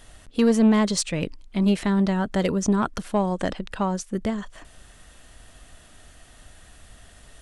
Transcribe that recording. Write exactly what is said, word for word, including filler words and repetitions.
He was a magistrate, and he found out that it was not the fall that had caused the death.